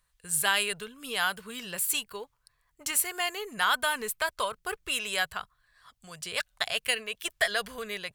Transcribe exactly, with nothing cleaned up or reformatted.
زائد المیعاد ہوئی لسی کو جسے میں نے نادانستہ طور پر پی لیا تھا، مجھے قے کرنے کی طلب ہونے لگی۔